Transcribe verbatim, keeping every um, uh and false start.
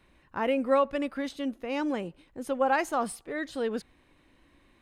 I didn't grow up in a Christian family. And so what I saw spiritually was